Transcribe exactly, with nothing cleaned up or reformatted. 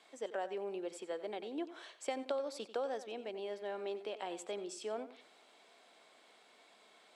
del Radio Universidad de Nariño. Sean todos y todas bienvenidos nuevamente a esta emisión